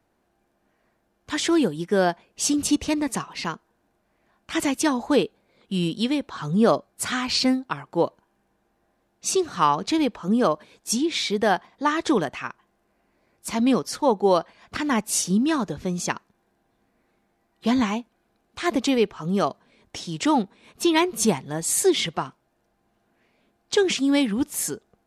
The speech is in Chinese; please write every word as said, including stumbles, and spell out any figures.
他说有一个星期天的早上，他在教会与一位朋友擦身而过，幸好这位朋友及时地拉住了他，才没有错过他那奇妙的分享。原来他的这位朋友体重竟然减了四十磅。正是因为如此，